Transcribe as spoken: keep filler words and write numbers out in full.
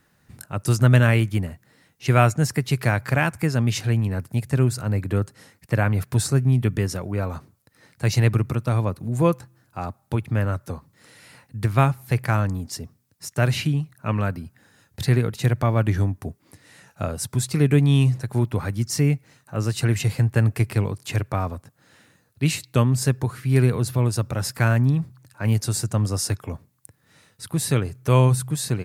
A to znamená jediné, že vás dneska čeká krátké zamyšlení nad některou z anekdot, která mě v poslední době zaujala. Takže nebudu protahovat úvod a pojďme na to. Dva fekálníci, starší a mladý, přijeli odčerpávat žumpu. Spustili do ní takovou tu hadici a začali všechen ten kekel odčerpávat. Když v tom se po chvíli ozvalo zapraskání a něco se tam zaseklo. Zkusili to, zkusili